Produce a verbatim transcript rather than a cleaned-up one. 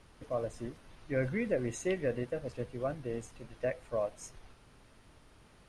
Policy, you agree that we save your data for twenty-one days to detect frauds.